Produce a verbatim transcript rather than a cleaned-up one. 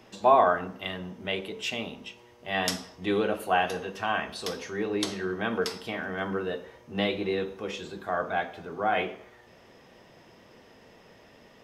bar and, and make it change, and do it a flat at a time. So it's real easy to remember. If you can't remember that negative pushes the car back to the right,